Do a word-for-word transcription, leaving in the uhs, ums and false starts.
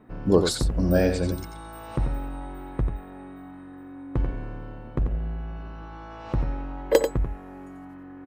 Looks amazing.